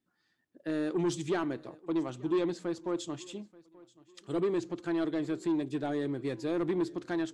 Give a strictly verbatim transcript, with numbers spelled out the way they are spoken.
umożliwiamy to, ponieważ budujemy swoje społeczności, robimy spotkania organizacyjne, gdzie dajemy wiedzę, robimy spotkania